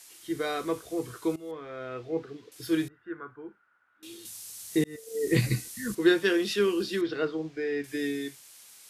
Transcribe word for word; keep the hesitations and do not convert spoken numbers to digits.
qui va m'apprendre comment euh, rendre, solidifier ma peau. Et on vient faire une chirurgie où je rajoute des, des,